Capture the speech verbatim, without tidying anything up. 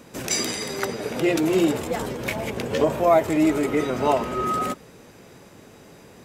get me before I could even get involved.